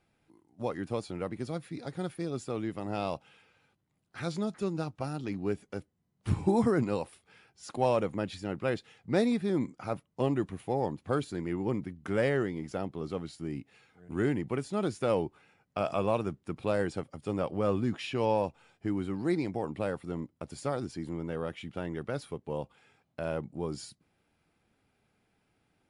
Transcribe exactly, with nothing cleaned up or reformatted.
what you're touching on there, because I feel, I kind of feel as though Louis van Gaal has not done that badly with a poor enough squad of Manchester United players, many of whom have underperformed. Personally, I mean, one the glaring example is obviously Rooney, Rooney but it's not as though uh, a lot of the, the players have, have done that well. Luke Shaw, who was a really important player for them at the start of the season when they were actually playing their best football, uh, was